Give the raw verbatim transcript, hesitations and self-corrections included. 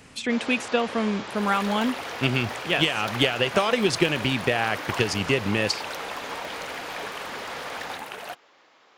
String tweak still from, from round one? Mm-hmm. Yes. Yeah, yeah. They thought he was going to be back because he did miss